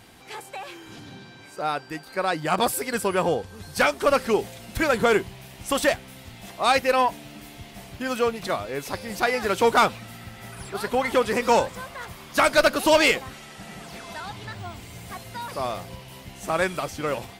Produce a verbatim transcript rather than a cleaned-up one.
さあデッキからヤバすぎる装備法ジャンクアタックを手札に加える。そして相手のフィールド上に違う、えー、先にシャイエンジンの召喚、そして攻撃標準変更、ジャンクアタック装備。さあサレンダーしろよ。